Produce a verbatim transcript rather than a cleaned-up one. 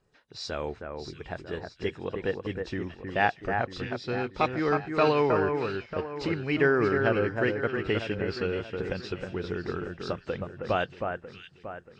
So, so we would have to dig a little bit into that. Perhaps he was a popular fellow or a team leader or had a great reputation as a defensive wizard or something. But